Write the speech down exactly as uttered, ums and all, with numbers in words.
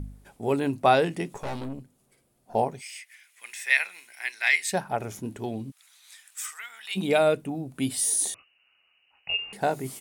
wollen balde kommen. Horch, von fern ein leiser Harfenton. Frühling, ja, du bist. Hab ich